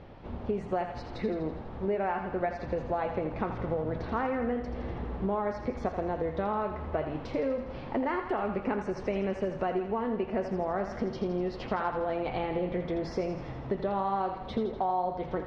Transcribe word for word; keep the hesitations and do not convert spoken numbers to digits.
He's left to live out the rest of his life in comfortable retirement. Morris picks up another dog, Buddy two, and that dog becomes as famous as Buddy one because Morris continues traveling and introducing the dog to all different